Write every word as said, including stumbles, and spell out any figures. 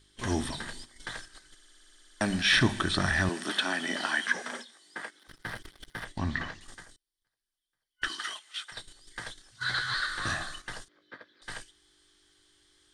over. And shook as I held the tiny eye drop. One drop. Two drops. There.